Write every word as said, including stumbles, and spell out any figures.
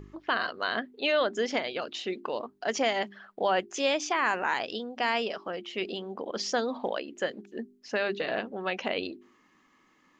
法吗？因为我之前有去过，而且我接下来应该也会去英国生活一阵子，所以我觉得我们可以